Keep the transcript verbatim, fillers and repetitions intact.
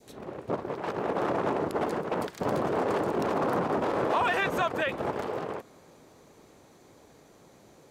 Oh, I hit something!